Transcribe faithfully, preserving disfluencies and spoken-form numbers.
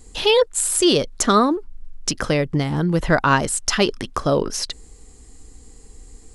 "Can't see it, Tom," declared Nan with her eyes tightly closed.